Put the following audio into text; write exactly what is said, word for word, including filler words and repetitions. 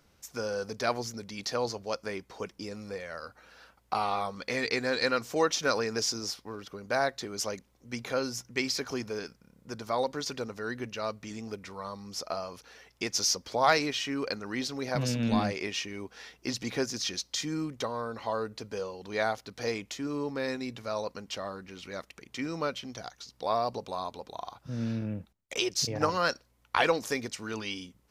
the the devil's in the details of what they put in there. Um, and, and and unfortunately, and this is where it's going back to, is like, because basically the the developers have done a very good job beating the drums of it's a supply issue, and the reason we have a supply mm. issue is because it's just too darn hard to build. We have to pay too many development charges. We have to pay too much in taxes. Blah blah blah blah blah. Mm. It's yeah. not. I don't think it's really